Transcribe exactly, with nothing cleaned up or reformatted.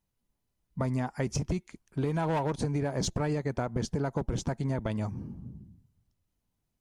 Baina, aitzitik, lehenago agortzen dira sprayak eta bestelako prestakinak baino.